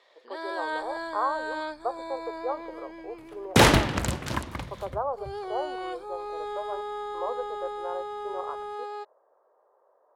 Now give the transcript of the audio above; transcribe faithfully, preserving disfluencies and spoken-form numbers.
podzielone, a już w dwa tysiące piątym roku w filmie pokazała, że w kręgu zainteresowań może się też znaleźć kino akcji,